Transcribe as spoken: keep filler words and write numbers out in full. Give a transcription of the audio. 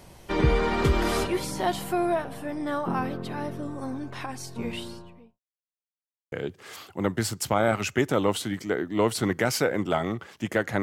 You said forever, now I drive alone past your street. Und dann bist du zwei Jahre später, läufst du, die, läufst du eine Gasse entlang, die gar keine